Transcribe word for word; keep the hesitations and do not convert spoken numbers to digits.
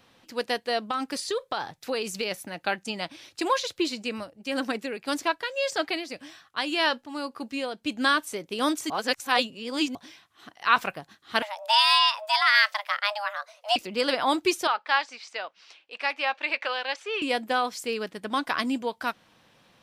Вот эта банка супа, твоя известная картина. Ты можешь пишать «Дело моей руки»? Он сказал, конечно, конечно. А я, по-моему, купила пятнадцать, и он сказал, Африка. Дело Африка, Анди Уорхол. Он писал каждый все. И когда я приехала в Россию, я дал все вот эту банку, они были как